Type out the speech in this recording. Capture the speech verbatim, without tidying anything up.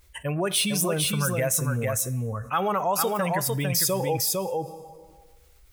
and what she's and what learned she's from her guests and, and more. I want to also I thank her for being so open. So